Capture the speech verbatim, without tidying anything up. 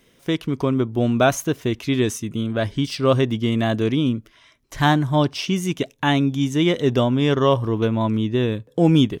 فکر میکنیم به بنبست فکری رسیدیم و هیچ راه دیگه‌ای نداریم، تنها چیزی که انگیزه ادامه راه رو به ما میده امیده.